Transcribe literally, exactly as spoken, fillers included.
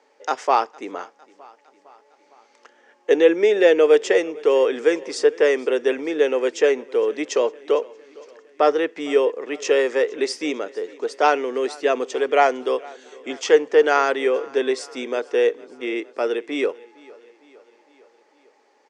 a Fatima. E nel millenovecento, il venti settembre del millenovecentodiciotto, Padre Pio riceve le stimate. Quest'anno noi stiamo celebrando il centenario delle stimate di Padre Pio.